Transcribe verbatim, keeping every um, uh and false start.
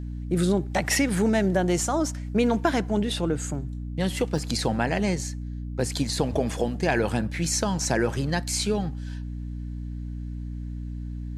Ils vous ont taxé vous-même d'indécence, mais ils n'ont pas répondu sur le fond. Bien sûr, parce qu'ils sont mal à l'aise, parce qu'ils sont confrontés à leur impuissance, à leur inaction.